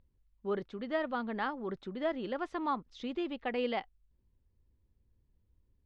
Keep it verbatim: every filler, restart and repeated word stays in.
ஒரு சுடிதார் வாங்குனா ஒரு சுடிதார் இலவசமாம் ஸ்ரீதேவி கடையில.